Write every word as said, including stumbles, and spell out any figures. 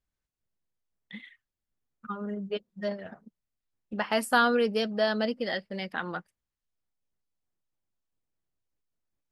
عمرو دياب ده، بحس عمرو دياب ده ملك الألفينات عامة.